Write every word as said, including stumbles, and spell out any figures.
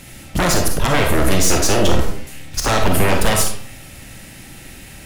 Plus it's powered for a V six engine. Stopping for a test